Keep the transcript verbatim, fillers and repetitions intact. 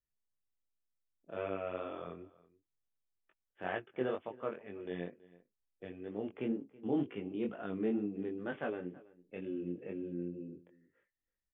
آه ساعات كده بفكر ان ان ممكن ممكن يبقى من من مثلا ال ال